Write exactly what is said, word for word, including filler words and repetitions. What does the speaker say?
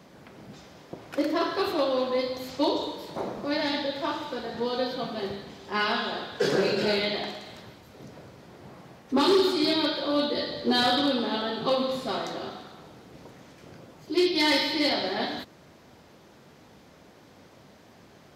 Jeg takker for å bli spurt, og jeg betrakter det både som en ære og en glede. Mange sier at Odd Nerdrum er en outsider. Slik jeg ser det,